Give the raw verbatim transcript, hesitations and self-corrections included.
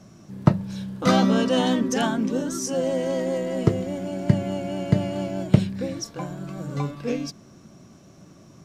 Robert and Dan will say, praise God, praise God.